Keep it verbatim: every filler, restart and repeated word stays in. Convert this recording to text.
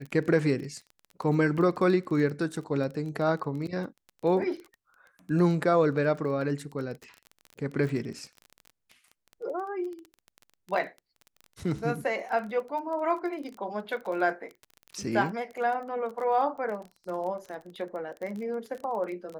¿Qué prefieres? ¿Comer brócoli cubierto de chocolate en cada comida o Uy, nunca volver a probar el chocolate? ¿Qué prefieres? uy. Bueno, no sé, ah, yo como brócoli y como chocolate. Quizás Sí, mezclado no lo he probado, pero no, o sea, mi chocolate es mi dulce favorito, no